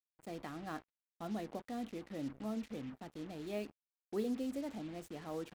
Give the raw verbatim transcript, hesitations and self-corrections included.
制打壓，捍衛國家主權、安全、發展利益。回應記者嘅提問嘅時候，